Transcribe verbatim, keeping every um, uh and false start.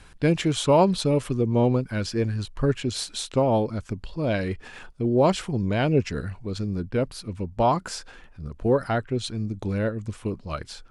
Densher saw himself for the moment as in his purchased stall at the play. The watchful manager was in the depths of a box, and the poor actress in the glare of the footlights.